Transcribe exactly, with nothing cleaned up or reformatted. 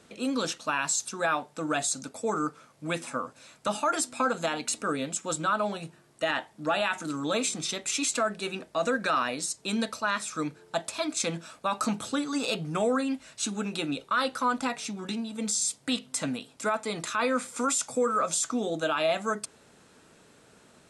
English class throughout the rest of the quarter with her. The hardest part of that experience was not only that right after the relationship, she started giving other guys in the classroom attention while completely ignoring. She wouldn't give me eye contact. She wouldn't even speak to me. Throughout the entire first quarter of school that I ever